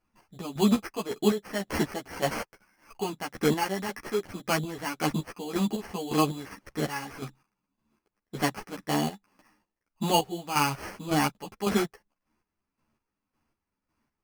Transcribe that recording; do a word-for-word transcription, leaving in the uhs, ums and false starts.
Dowódcowie ulice třicet šest. Kontakty na redakci, případně zákaznickou linku jsou rovněž v tiráži. Za čtvrté, mohu vás nějak podpořit?